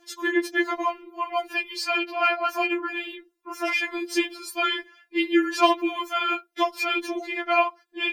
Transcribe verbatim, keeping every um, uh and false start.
Squid speak upon one thing you said, I find it really refreshing. It seems as though in your example of a doctor talking about